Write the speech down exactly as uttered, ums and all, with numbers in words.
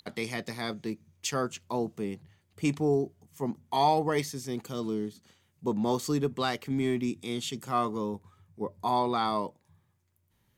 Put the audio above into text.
they had to have the church open. People from all races and colors, but mostly the black community in Chicago, were all out